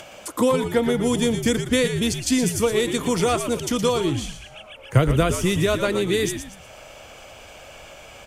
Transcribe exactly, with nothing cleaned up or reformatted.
Сколько мы будем терпеть бесчинство этих ужасных чудовищ? Когда съедят они весь